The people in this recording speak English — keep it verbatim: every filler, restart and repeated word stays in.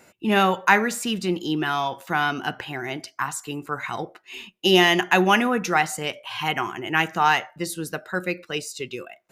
You know, I received an email from a parent asking for help, and I want to address it head on. And I thought this was the perfect place to do it.